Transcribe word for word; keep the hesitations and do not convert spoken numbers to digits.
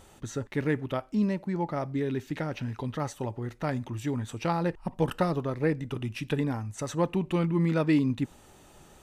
che reputa inequivocabile l'efficacia nel contrasto alla povertà e inclusione sociale apportato dal reddito di cittadinanza, soprattutto nel duemilaventi.